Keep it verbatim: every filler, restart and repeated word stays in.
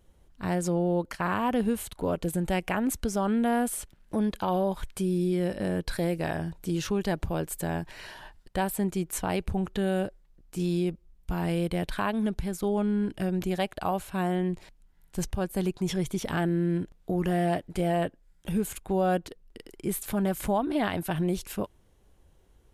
Also gerade Hüftgurte sind da ganz besonders und auch die äh, Träger, die Schulterpolster. Das sind die zwei Punkte, die bei der tragenden Person ähm, direkt auffallen. Das Polster liegt nicht richtig an oder der Hüftgurt ist von der Form her einfach nicht für